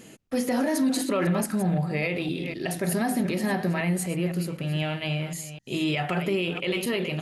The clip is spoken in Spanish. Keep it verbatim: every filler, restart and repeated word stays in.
Pues te ahorras muchos problemas como mujer y las personas te empiezan a tomar en serio tus opiniones y aparte el hecho de que